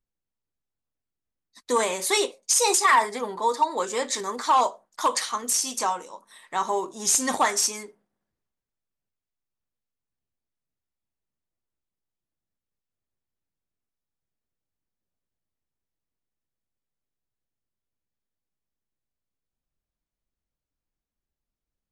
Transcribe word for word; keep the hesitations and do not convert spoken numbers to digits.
对，所以线下的这种沟通，我觉得只能靠靠长期交流，然后以心换心。